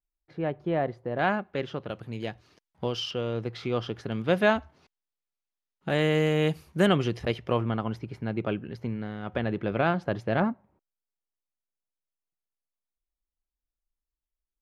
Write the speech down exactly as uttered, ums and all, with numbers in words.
δεξιά και αριστερά, περισσότερα παιχνίδια ως δεξιός εξτρέμ βέβαια. Ε, δεν νομίζω ότι θα έχει πρόβλημα να αγωνιστεί και στην, αντίπαλη, στην απέναντι πλευρά, στα αριστερά.